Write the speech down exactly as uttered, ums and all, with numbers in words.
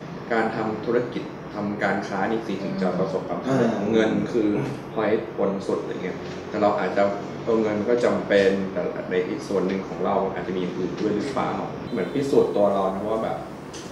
การทำธุรกิจทำการค้านี่สิถึงจะประสบความสำเร็จเงินคือพอยต์ผลสุดอะไรเงี้ยแต่เราอาจจะตัวเงินมันก็จำเป็นแต่ในอีกส่วนหนึ่งของเราอาจจะมีอื่นด้วยหรือเปล่าเหมือนพิสูจน์ตัวเรานะว่าแบบ